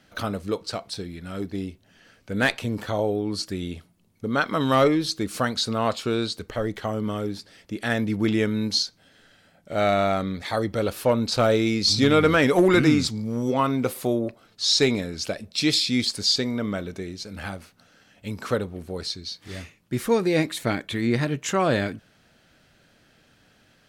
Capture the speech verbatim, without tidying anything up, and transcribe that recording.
kind of looked up to, you know, the the Nat King Coles, the the Matt Monroes, the Frank Sinatras, the Perry Comos, the Andy Williams, um, Harry Belafontes, you know what I mean? All of mm. these wonderful singers that just used to sing the melodies and have incredible voices. Yeah. Before the X Factor, you had a tryout.